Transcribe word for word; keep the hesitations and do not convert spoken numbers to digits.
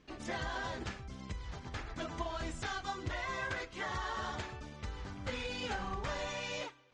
Done. The Voice of America.